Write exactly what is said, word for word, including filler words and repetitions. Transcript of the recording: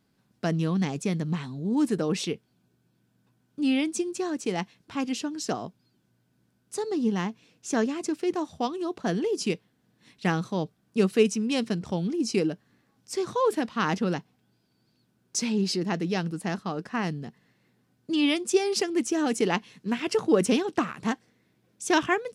把牛奶溅得满屋子都是。女人惊叫起来，拍着双手。这么一来，小鸭就飞到黄油盆里去，然后又飞进面粉桶里去了，最后才爬出来。这时它的样子才好看呢。女人尖声地叫起来，拿着火钳要打它。小孩们